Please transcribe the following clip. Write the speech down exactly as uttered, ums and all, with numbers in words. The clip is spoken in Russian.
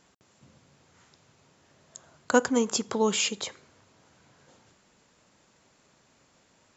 как найти площадь